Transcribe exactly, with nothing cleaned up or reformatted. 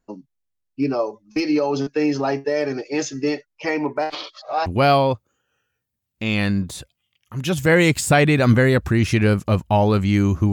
um, you know, videos and things like that, and the incident came about. I- well, and I'm just very excited. I'm very appreciative of all of you who